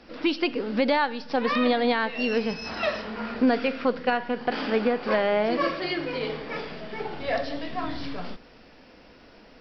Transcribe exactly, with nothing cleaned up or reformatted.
Spíš ty videa, víš co, bychom měli nějaký, že na těch fotkách je prst vidět, veď. Chci zase jezdit. Je, a čem je kážka?